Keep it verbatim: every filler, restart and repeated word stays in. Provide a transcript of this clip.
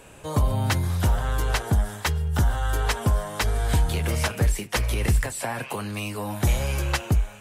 Oh, ah, ah, quiero saber si te quieres casar conmigo.